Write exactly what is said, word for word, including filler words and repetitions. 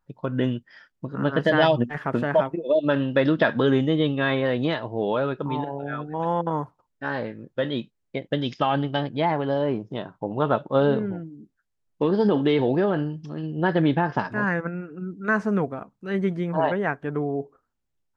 อีกคนนึงมันก็อ่ามันก็จะใช่เล่าถึงครับถึงใช่ครับปมที่แบบว่ามันไปรู้จักเบอร์ลินได้ยังไงอะไรเงี้ยโอ้โหแล้วมันก็อ๋มีเรื่องราวอใช่เป็นอีกเป็นอีกตอนหนึ่งต่างแยกไปเลยเนี่ยผมก็แบบเอออืม ผมผมก็สนุกดีผมคิดว่ามันมันน่าจะมีภาคสามใช่ นะมันน่าสนุกอ่ะแล้วจริงๆผมก็อใช่ยากจะดู